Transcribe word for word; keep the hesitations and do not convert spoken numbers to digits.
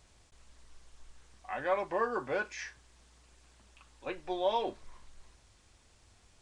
I got a burger, bitch. Link below.